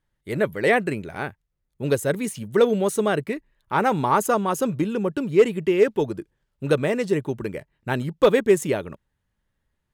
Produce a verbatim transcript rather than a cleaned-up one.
என்ன விளையாடுறீங்களா? உங்க சர்வீஸ் இவ்வளவு மோசமா இருக்கு, ஆனா மாசா மாசம் பில்லு மட்டும் ஏறிக்கிட்டே போகுது. உங்க மேனேஜரை கூப்பிடுங்க, நான் இப்பவே பேசியாகணும்.